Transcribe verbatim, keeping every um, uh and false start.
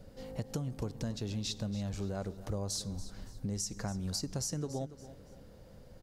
É tão importante a gente também ajudar o próximo nesse caminho. Se está sendo bom